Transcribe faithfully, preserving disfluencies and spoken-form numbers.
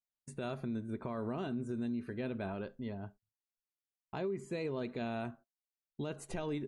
stuff and the, the car runs and then you forget about it. Yeah. I always say, like, uh, let's tell you,